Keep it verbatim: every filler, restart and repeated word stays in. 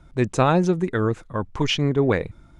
The tides of the earth are pushing it away.